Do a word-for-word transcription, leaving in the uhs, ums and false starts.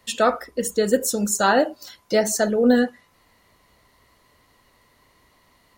Stock ist der Sitzungssaal der Salone